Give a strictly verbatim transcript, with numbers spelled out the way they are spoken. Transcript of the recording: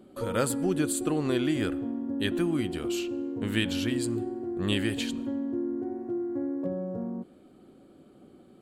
Разбудит струнный лир, и ты уйдешь, ведь жизнь не вечна.